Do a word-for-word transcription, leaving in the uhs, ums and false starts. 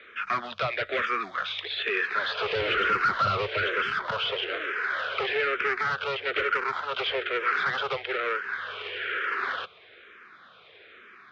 al voltant de quarts de dues. Sí, estàs tot el que preparado para estos famosos. Pues mira, creo que a todos me parece que Rojo no te suelta, esa temporada.